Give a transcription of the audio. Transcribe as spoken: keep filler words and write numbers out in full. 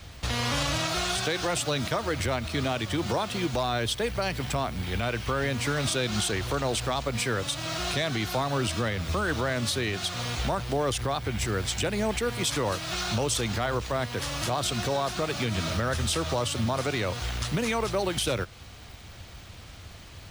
State Wrestling coverage on Q ninety-two brought to you by State Bank of Taunton, United Prairie Insurance Agency, Fernald's Crop Insurance, Canby Farmers Grain, Prairie Brand Seeds, Mark Morris Crop Insurance, Jenny O Turkey Store, Mosing Chiropractic, Dawson Co-op Credit Union, American Surplus in Montevideo, Minneota Building Center.